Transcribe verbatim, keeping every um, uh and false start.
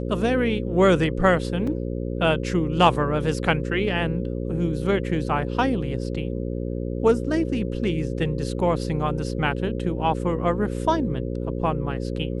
a very worthy person, a true lover of his country, and whose virtues I highly esteem, was lately pleased in discoursing on this matter to offer a refinement upon my scheme.